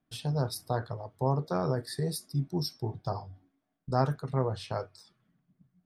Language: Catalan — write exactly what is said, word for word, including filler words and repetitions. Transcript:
destaca la porta d'accés tipus portal, d'arc rebaixat.